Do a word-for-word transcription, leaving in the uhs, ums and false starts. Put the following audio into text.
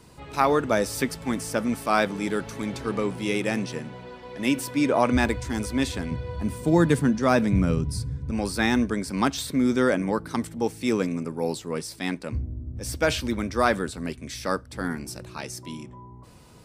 Powered by a six point seven five liter twin-turbo V eight engine, an eight speed automatic transmission, and four different driving modes, the Mulsanne brings a much smoother and more comfortable feeling than the Rolls-Royce Phantom, especially when drivers are making sharp turns at high speed.